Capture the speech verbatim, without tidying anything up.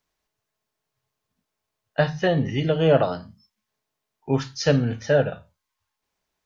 A-t-an di lɣiṛan, ur t-ttamnet ara.